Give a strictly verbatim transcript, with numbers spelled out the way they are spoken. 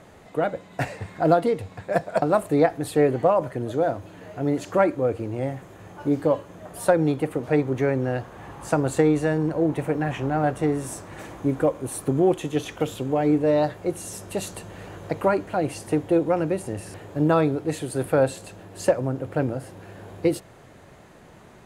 grab it. And I did. I love the atmosphere of the Barbican as well. I mean, it's great working here. You've got so many different people during the summer season, all different nationalities. You've got this, the water just across the way there. It's just a great place to do, run a business. And knowing that this was the first settlement of Plymouth, it's